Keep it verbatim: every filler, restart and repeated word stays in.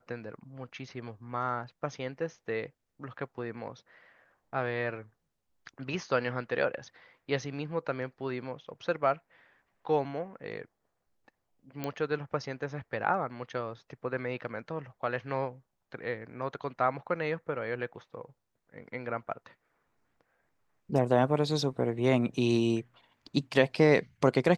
atender muchísimos más pacientes de los que pudimos haber visto años anteriores. Y asimismo también pudimos observar cómo eh, muchos de los pacientes esperaban muchos tipos de medicamentos, los cuales no, eh, no te contábamos con ellos, pero a ellos les gustó en, en gran parte. La verdad me parece súper bien. Y, y crees que, ¿por qué crees